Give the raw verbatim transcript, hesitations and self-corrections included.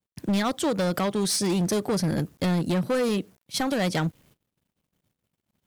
你要做的高度适应这个过程，嗯、呃，也会相对来讲